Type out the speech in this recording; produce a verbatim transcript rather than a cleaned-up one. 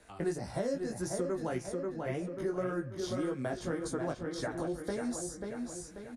And his head is this sort of like, sort of like angular, geometric, sort of like Jekyll face.